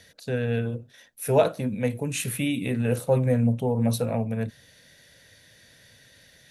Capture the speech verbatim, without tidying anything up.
آه، في وقت ما يكونش فيه الإخراج من الموتور مثلا أو من